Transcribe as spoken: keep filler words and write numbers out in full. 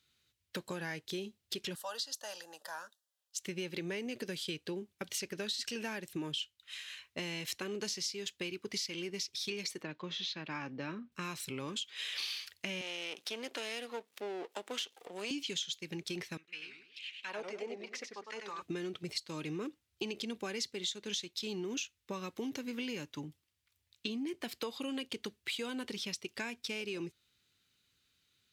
Το κοράκι κυκλοφόρησε στα ελληνικά στη διευρυμένη εκδοχή του από τις εκδόσεις Κλειδάριθμος, ε, φτάνοντας αισίως περίπου τις σελίδες χίλια τετρακόσια σαράντα, άθλος, ε, και είναι το έργο που, όπως ο ίδιος ο Στίβεν Κίνγκ θα πει, παρότι δεν υπήρξε ποτέ το αγαπημένο του μυθιστόρημα, είναι εκείνο που αρέσει περισσότερο σε εκείνους που αγαπούν τα βιβλία του. Είναι ταυτόχρονα και το πιο ανατριχιαστικά κέριο